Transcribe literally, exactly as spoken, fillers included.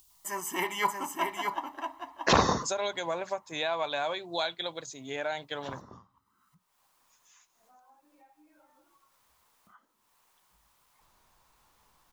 ¿En serio? ¿En serio? Eso era lo que más le fastidiaba. Le daba igual que lo persiguieran, que lo...